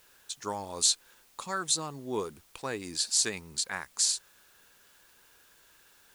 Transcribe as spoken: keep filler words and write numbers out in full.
draws, carves on wood, plays, sings, acts.